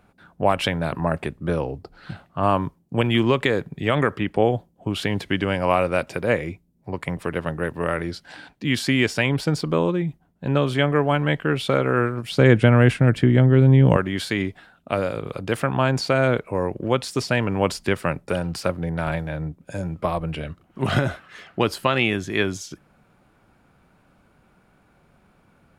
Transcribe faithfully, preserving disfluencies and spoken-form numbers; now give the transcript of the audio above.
watching that market build. Um, when you look at younger people who seem to be doing a lot of that today, looking for different grape varieties, do you see a same sensibility in those younger winemakers that are, say, a generation or two younger than you? Or do you see a, a different mindset? Or what's the same and what's different than seventy-nine and, and Bob and Jim? What's funny is is